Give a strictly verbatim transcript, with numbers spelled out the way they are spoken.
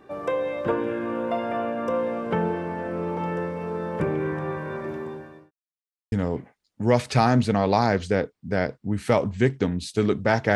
You know, rough times in our lives that that we felt victims, to look back at